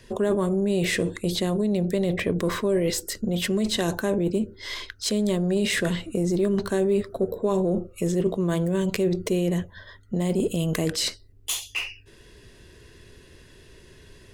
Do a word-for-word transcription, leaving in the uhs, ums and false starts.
Okurabwamu amaisho ekya Bwine Impenetrable Forest ni kimwe kya kabiri ky'enyamaishwa eziri omu kabi k'okuhwaho ezirikumanywa nk'ebiteera nari engagi.